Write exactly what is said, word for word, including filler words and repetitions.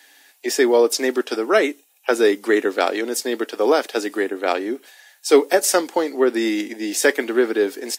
You say, well, its neighbor to the right has a greater value, and its neighbor to the left has a greater value. So at some point where the, the second derivative, instead